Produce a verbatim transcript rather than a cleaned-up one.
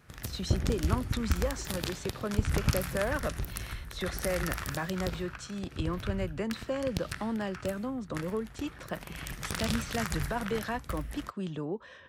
suscité l'enthousiasme de ses premiers spectateurs. Sur scène, Marina Viotti et Antoinette Denfeld en alternance dans le rôle titre, Stanislas de Barbeyrac en Pic Willow,